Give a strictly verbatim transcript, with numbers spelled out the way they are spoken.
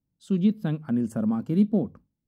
सुजीत संग अनिल शर्मा की रिपोर्ट।